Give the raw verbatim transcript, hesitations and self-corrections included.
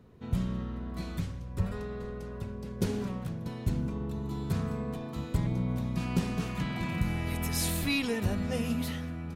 Get this feeling I made